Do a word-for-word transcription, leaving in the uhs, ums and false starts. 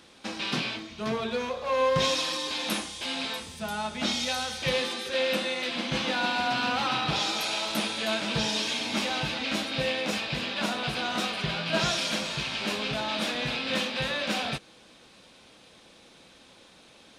Sabías que sucedería, ya no dirías triste, nada hacia atrás, podrás entenderlas.